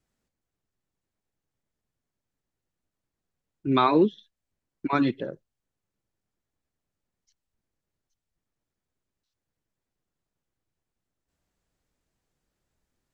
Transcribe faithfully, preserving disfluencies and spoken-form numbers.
Mouse, monitor.